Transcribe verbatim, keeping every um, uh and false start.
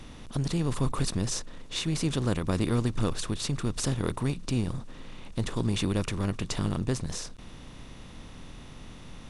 On the day before Christmas, she received a letter by the early post which seemed to upset her a great deal, and told me she would have to run up to town on business.